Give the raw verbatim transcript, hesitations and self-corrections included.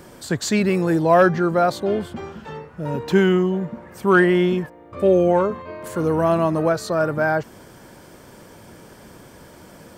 succeedingly larger vessels, uh, two, three, four, for the run on the west side of Ash.